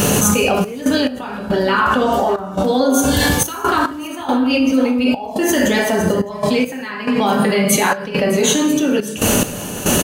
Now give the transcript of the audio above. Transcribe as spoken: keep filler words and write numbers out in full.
stay available in front of a laptop or on calls. Some companies are only including the office address as the workplace and adding confidentiality conditions to restrict